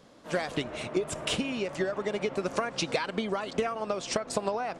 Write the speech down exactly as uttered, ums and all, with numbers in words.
Drafting, it's key if you're ever going to get to the front. You got to be right down on those trucks on the left.